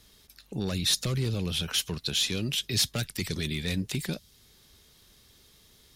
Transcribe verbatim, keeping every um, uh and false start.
La història de les exportacions és pràcticament idèntica